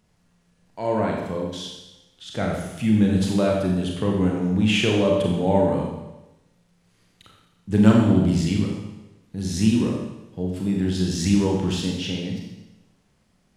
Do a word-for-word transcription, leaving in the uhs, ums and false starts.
All right, folks. Just got a few minutes left in this program. When we show up tomorrow, the number will be zero. Zero. Hopefully there's a zero percent chance